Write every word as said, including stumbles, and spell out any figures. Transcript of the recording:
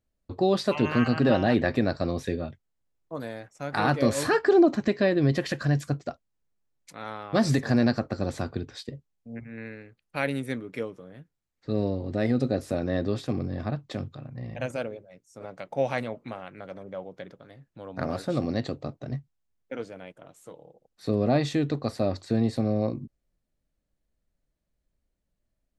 旅行したという感覚ではないだけな可能性がある。そうね、サークル系。あと、サークルの建て替えでめちゃくちゃ金使ってた。あマジで金なかったから、サークルとして。うん。代わりに全部受けようとね。そう、代表とかやってたらね、どうしてもね、払っちゃうからね。やらざるを得ない。そう、なんか後輩に、まあ、なんか飲みでおごったりとかね。もろもろあ、まあ、そういうのもね、ちょっとあったね。ゼロじゃないから、そう。そう、来週とかさ、普通にその、